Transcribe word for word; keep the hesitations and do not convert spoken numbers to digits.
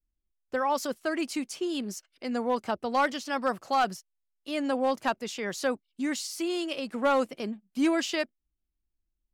There are also thirty-two teams in the World Cup, the largest number of clubs in the World Cup this year. So you're seeing a growth in viewership,